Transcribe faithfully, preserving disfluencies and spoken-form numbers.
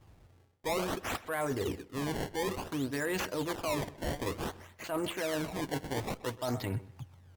Bugs sprouted in the space from various overcast efforts, some trailing headquarters for bunting.